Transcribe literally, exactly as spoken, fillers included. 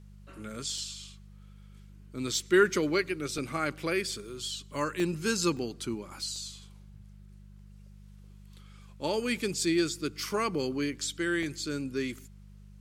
and the spiritual wickedness in high places are invisible to us. All we can see is the trouble we experience in the